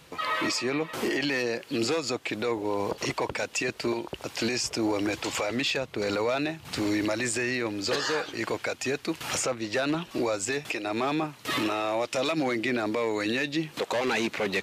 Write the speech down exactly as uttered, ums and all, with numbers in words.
Isiolo. Ile mzozo kidogo iko kati yetu, at least wametufahamisha tuelewane, tuimalize hiyo mzozo iko kati yetu, hasa vijana, wazee, kina mama na wataalamu wengine ambao wenyeji. Tukaona hii project